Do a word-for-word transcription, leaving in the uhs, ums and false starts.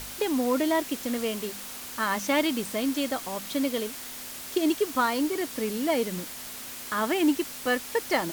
എന്റെ modular kitchen വേണ്ടി ആശാരി ഡിസൈൻ ചെയ്ത ഓപ്ഷനുകളിൽ എനിക്ക് ഭയങ്കര ത്രില്ലായിരുന്നു. അവ എനിക്ക് പെർഫെക്റ്റ് ആണ്.